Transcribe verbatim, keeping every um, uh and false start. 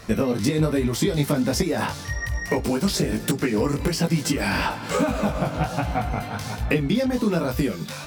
lleno de ilusión y fantasía. O puedo ser tu peor pesadilla. Envíame tu narración